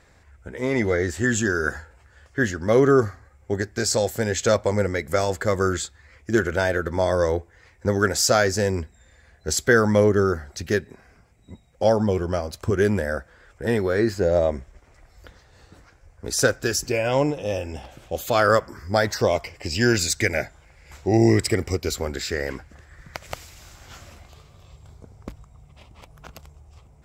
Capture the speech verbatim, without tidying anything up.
But anyways, here's your here's your motor. We'll get this all finished up. I'm going to make valve covers either tonight or tomorrow, and then we're going to size in a spare motor to get our motor mounts put in there. But anyways, um, let me set this down and I'll fire up my truck, because yours is gonna, ooh, it's gonna put this one to shame.